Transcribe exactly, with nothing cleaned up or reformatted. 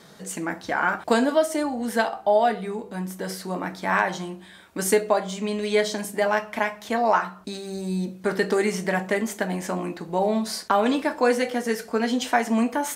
se maquiar. Quando você usa óleo antes da sua maquiagem, você pode diminuir a chance dela craquelar. E protetores hidratantes também são muito bons. A única coisa é que às vezes quando a gente faz muitas